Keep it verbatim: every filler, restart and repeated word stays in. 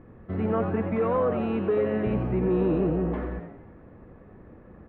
I nostri fiori bellissimi